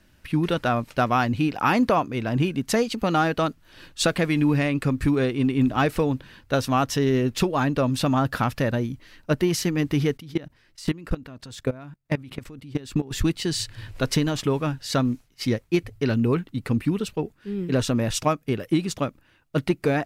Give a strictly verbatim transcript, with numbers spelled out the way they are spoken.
computer, der, der var en hel ejendom eller en hel etage på en ejendom, så kan vi nu have en, computer, en, en iPhone, der svarer til to ejendomme, så meget kraft er der i. Og det er simpelthen det her, de her semiconductors gør, at vi kan få de her små switches, der tænder og slukker, som siger et eller nul i computersprog, mm. eller som er strøm eller ikke strøm. Og det gør,